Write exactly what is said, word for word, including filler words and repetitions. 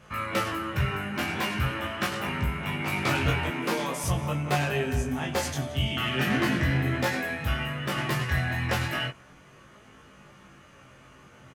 I'm looking for something that is nice to eat.